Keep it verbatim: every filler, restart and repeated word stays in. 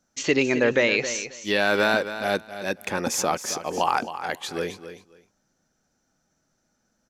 sitting in their base. Yeah, that that that kind of sucks a lot, actually.